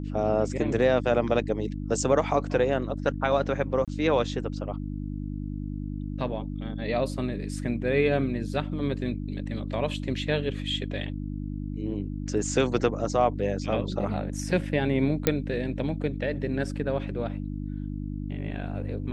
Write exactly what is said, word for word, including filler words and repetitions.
جامد. فاسكندريه فعلا بلد جميله، بس بروح اكتر ايه يعني، اكتر حاجه وقت بحب اروح فيها هو الشتاء بصراحه. طبعا آه، هي اصلا اسكندريه من الزحمه ما, تم... ما تم- ما تعرفش تمشيها غير في الشتاء يعني. مم. الصيف بتبقى صعب يعني، صعب بصراحه. آه، الصيف يعني ممكن ت... انت ممكن تعد الناس كده واحد واحد يعني.